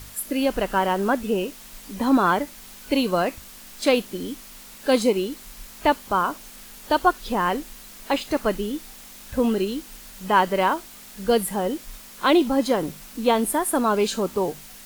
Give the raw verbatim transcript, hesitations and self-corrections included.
स्त्रिय प्रकारांमध्ये धमार, त्रिवट, चैती, कजरी, टप्पा, तपख्याल, अष्टपदी, ठुमरी, दादरा, गझल आणि भजन यांचा समावेश होतो.